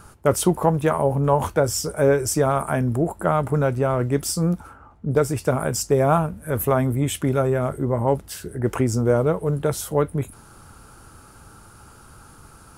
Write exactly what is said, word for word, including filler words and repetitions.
Dazu kommt ja auch noch, dass äh, es ja ein Buch gab, hundert Jahre Gibson, dass ich da als der äh, Flying V-Spieler ja überhaupt gepriesen werde. Und das freut mich.